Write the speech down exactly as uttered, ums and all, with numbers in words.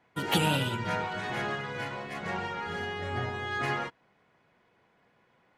Game.